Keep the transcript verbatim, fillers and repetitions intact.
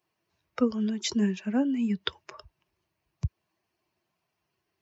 полуночная жара на ютуб